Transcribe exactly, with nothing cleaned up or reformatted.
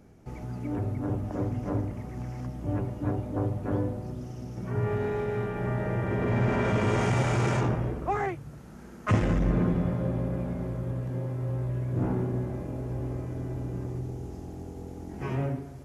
Corey!